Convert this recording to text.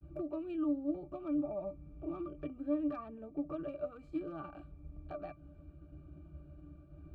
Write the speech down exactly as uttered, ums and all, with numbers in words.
กูก็ไม่รู้ก็มันบอกว่ามันเป็นเพื่อนกันแล้วกูก็เลยเออเชื่อแต่แบบ